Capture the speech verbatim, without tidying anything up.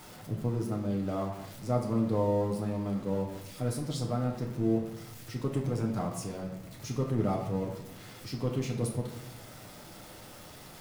odpowiedz na maila, zadzwoń do znajomego, ale są też zadania typu przygotuj prezentację, przygotuj raport, przygotuj się do spotkania.